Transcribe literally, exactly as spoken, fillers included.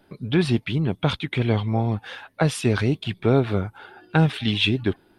Deux épines particulièrement acérées qui peuvent infliger de